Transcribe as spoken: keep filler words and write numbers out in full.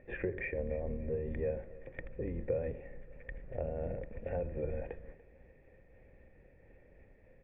description on the uh, eBay uh, advert.